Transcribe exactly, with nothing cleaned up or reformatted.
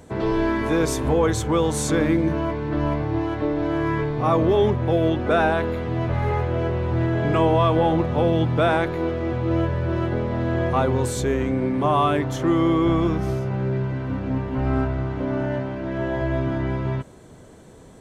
This voice will sing, I won't hold back. No, I won't hold back. I will sing my truth.